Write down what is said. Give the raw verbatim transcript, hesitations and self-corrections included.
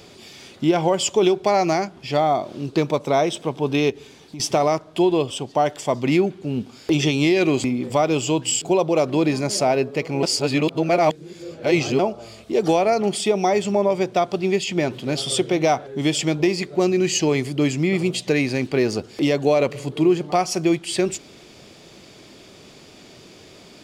E a Horst escolheu o Paraná já um tempo atrás para poder instalar todo o seu parque fabril com engenheiros e vários outros colaboradores nessa área de tecnologia do Maranhão. E agora anuncia mais uma nova etapa de investimento, né? Se você pegar o investimento desde quando iniciou, em dois mil e vinte e três, a empresa, e agora para o futuro, já passa de oitocentos